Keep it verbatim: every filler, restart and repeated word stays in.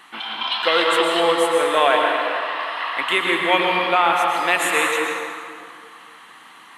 Go towards the light and give me one last message.